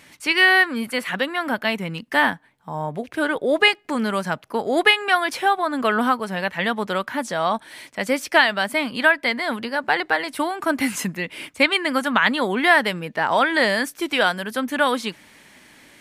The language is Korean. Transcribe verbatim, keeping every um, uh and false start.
지금 이제 사백 명 가까이 되니까 어, 목표를 오백 분으로 잡고 오백 명을 채워보는 걸로 하고 저희가 달려보도록 하죠. 자, 제시카 알바생, 이럴 때는 우리가 빨리빨리 좋은 컨텐츠들, 재밌는 거 좀 많이 올려야 됩니다. 얼른 스튜디오 안으로 좀 들어오시고.